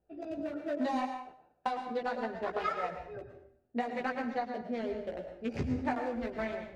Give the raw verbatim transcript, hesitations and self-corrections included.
No, oh, you're not going to jump on the No, you're not going to jump into it either. You can go in your brain.